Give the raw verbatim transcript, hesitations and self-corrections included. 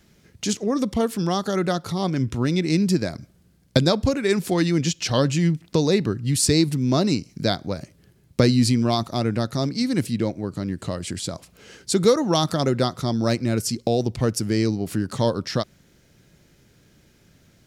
Just order the part from rock auto dot com and bring it into them. And they'll put it in for you and just charge you the labor. You saved money that way by using rock auto dot com, even if you don't work on your cars yourself. So go to rock auto dot com right now to see all the parts available for your car or truck.